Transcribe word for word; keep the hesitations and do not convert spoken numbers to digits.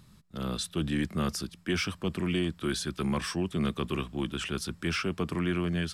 сто девятнадцать пеших патрулей, то есть это маршруты, на которых будет осуществляться пешее патрулирование